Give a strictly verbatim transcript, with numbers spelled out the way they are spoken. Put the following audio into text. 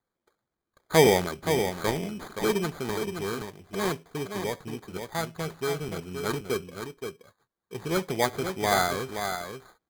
Hello, my dear friends. Ladies and gentlemen, here, I am pleased to welcome you to the podcast version of Nerdy Goodness. If you'd like to watch us live, live,